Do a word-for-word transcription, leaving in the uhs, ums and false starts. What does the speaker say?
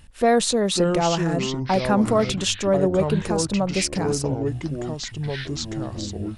Fair sir, said Galahad, I come for to destroy the wicked custom of this castle.